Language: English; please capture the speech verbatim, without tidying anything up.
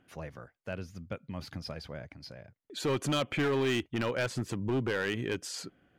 flavor. That is the b- most concise way I can say it. So it's not purely, you know, essence of blueberry. It's